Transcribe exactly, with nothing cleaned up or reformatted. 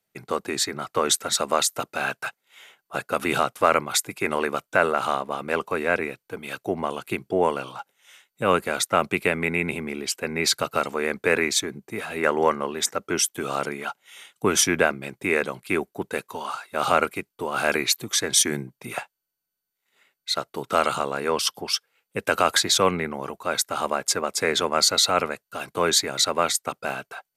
totisina toistansa vastapäätä, vaikka vihat varmastikin olivat tällä haavaa melko järjettömiä kummallakin puolella, ja oikeastaan pikemmin inhimillisten niskakarvojen perisyntiä ja luonnollista pystyharja kuin sydämen tiedon kiukkutekoa ja harkittua häristyksen syntiä. Sattuu tarhalla joskus, että kaksi sonninuorukaista havaitsevat seisovansa sarvekkain toisiansa vastapäätä,